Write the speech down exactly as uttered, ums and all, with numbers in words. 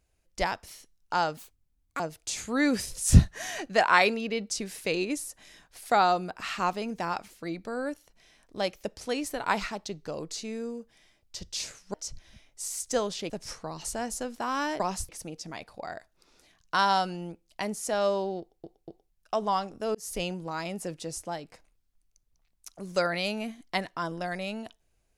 depth of of truths that I needed to face from having that free birth. Like the place that I had to go to to tr- still shake the process of that shakes me to my core. Um, and so along those same lines of just like learning and unlearning